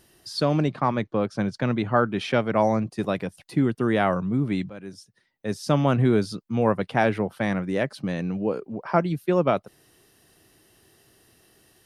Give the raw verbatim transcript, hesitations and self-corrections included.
so many comic books, and it's going to be hard to shove it all into like a two or three hour movie. But as as someone who is more of a casual fan of the X-Men, what how do you feel about them?